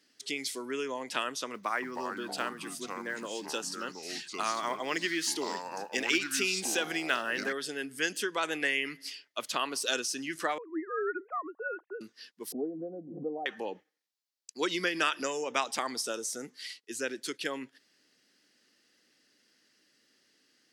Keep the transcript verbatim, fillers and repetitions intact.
Kings for a really long time, so I'm going to buy you a little bit of time as you're flipping there in the Old Testament. Uh, I, I want to give you a story. In eighteen seventy-nine, there was an inventor by the name of Thomas Edison. You've probably heard of Thomas Edison before he invented the light bulb. What you may not know about Thomas Edison is that it took him